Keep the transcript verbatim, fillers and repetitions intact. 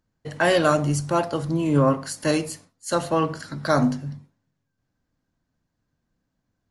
The island is part of New York State's Suffolk County.